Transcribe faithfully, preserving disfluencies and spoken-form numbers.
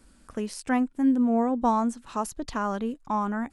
Cleese strengthened the moral bonds of hospitality, honor,